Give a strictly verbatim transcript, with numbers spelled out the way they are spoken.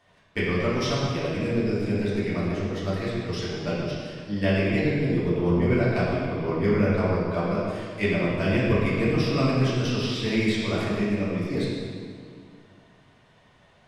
Pero otra cosa magia la tiene la intención desde que Matthew son personajes los secundarios. La alegría que tenía cuando volvió a ver a Cabra, cuando volvió a ver a Cabra, Cabra en la pantalla, porque ya no solamente son esos seis o la gente de la policía,